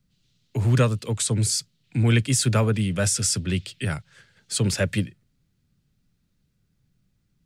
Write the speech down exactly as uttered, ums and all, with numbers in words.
hoe dat het ook soms moeilijk is, zodat we die westerse blik... Ja, soms heb je...